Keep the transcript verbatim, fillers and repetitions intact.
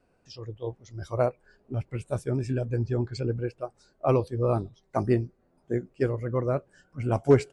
y sobre todo pues mejorar las prestaciones y la atención que se le presta a los ciudadanos. También te quiero recordar pues la apuesta